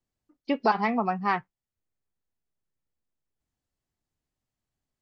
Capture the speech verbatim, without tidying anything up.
Trước ba tháng mà mang thai.